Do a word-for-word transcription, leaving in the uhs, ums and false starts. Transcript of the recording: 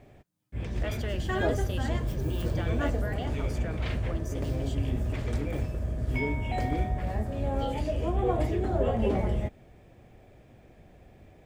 Restoration of the station is being done by Bernie Hellstrom of Boyne City, Michigan.